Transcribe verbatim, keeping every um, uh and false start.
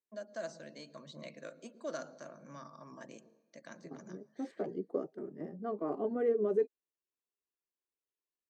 だったらそれでいいかもしんないけど、いっこだったら、まあ、あんまりって感じかな。まあね、確かにいっこだったらね、なんかあんまり混ぜ